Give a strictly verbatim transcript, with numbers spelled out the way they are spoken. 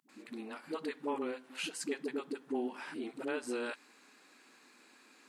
w gminach. Do tej pory wszystkie tego typu imprezy